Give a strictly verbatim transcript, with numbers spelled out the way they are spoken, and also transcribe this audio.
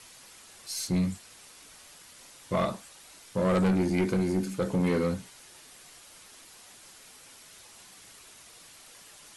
Sim. Claro. A hora da visita, a visita fica com medo, né?